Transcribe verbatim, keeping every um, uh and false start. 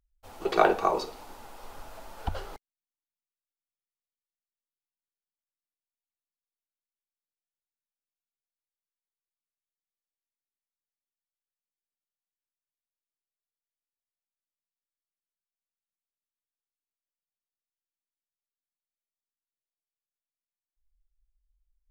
Eine kleine Pause.